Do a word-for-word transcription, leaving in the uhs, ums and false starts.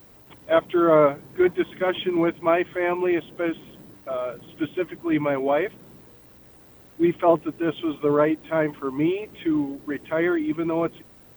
After a good discussion with my family, uh, specifically my wife, we felt that this was the right time for me to retire, even though it's